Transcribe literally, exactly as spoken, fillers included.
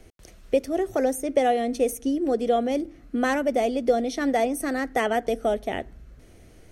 به طور خلاصه برایان چسکی مدیرعامل مرا به دلیل دانشم در این صنعت دعوت به کار کرد.